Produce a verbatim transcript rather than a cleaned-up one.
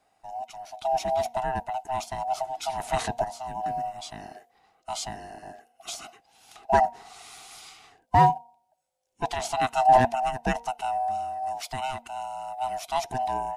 muchos nosotros en esperar la película esta de Más Noche refleja parece de alguna manera esa, esa escena. Bueno, y otra escena que es la primera parte que me, me gustaría que vean ustedes cuando